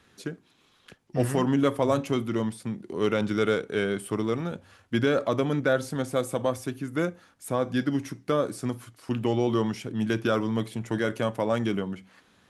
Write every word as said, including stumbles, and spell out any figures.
Hı O hı. formülle falan çözdürüyormuşsun öğrencilere e, sorularını. Bir de adamın dersi mesela sabah sekizde, saat yedi buçukta sınıf full dolu oluyormuş. Millet yer bulmak için çok erken falan geliyormuş.